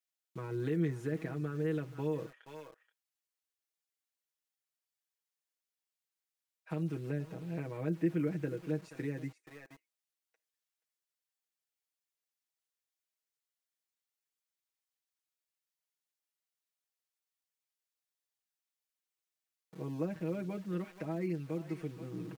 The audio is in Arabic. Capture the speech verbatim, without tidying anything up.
معلمي ازيك يا عم، عامل ايه الاخبار؟ الحمد لله تمام. عملت ايه في الوحده اللي طلعت تشتريها دي؟ والله خلي بالك برضه انا رحت اعاين برضه في